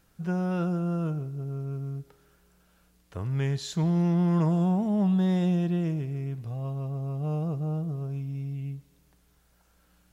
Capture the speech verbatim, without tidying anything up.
तमे सुनो मेरे भाई।